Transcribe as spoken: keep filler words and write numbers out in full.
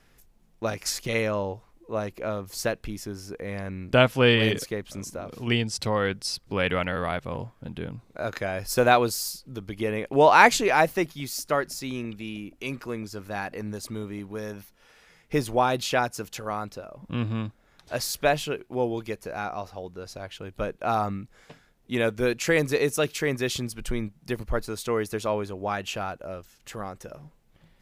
like scale like of set pieces and definitely landscapes and stuff. Leans towards Blade Runner, Arrival, and Dune. Okay, so that was the beginning. Well, actually, I think you start seeing the inklings of that in this movie with his wide shots of Toronto. Mm-hmm. Especially, well, we'll get to. I'll hold this actually, but um, you know, the transit. It's like transitions between different parts of the stories. There's always a wide shot of Toronto.